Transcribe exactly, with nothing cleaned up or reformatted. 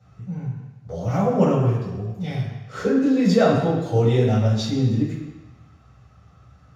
음. 뭐라고 뭐라고 해도 예. 흔들리지 않고 거리에 나간 시민들이